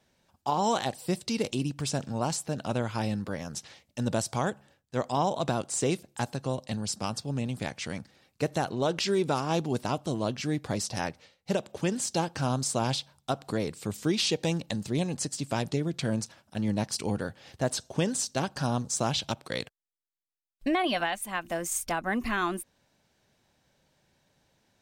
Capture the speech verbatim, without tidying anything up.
All at fifty to eighty percent less than other high-end brands. And the best part? They're all about safe, ethical, and responsible manufacturing. Get that luxury vibe without the luxury price tag. Hit up quince.com slash upgrade for free shipping and three sixty-five day returns on your next order. That's quince.com slash upgrade. Many of us have those stubborn pounds